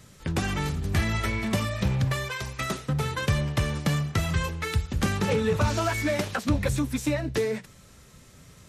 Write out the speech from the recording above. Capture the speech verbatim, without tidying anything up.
Elevando las metas nunca es suficiente.